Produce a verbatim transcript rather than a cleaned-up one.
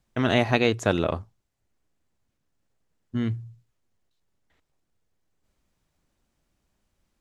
يعمل اي حاجة يتسلى، اه. مم.